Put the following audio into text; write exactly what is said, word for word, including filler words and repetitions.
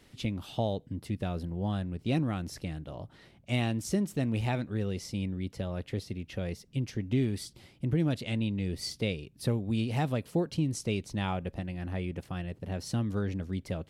halt in two thousand one with the Enron scandal. And since then, we haven't really seen retail electricity choice introduced in pretty much any new state. So we have like fourteen states now, depending on how you define it, that have some version of retail